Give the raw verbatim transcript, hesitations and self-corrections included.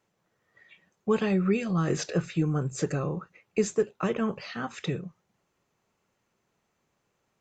What I realized a few months ago is that I don't have to.